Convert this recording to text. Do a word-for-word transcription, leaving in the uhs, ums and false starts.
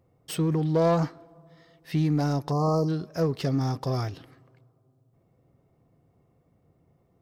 رسول الله فيما قال أو كما قال.